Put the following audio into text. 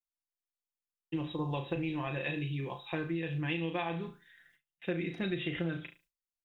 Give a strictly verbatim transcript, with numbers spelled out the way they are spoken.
وصلى الله وسلم وعلى آله وأصحابه أجمعين، وبعد، فبإسناد شيخنا